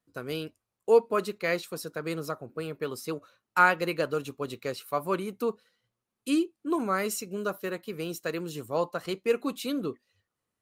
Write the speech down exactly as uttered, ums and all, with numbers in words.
também o podcast. Você também nos acompanha pelo seu agregador de podcast favorito. E, no mais, segunda-feira que vem estaremos de volta repercutindo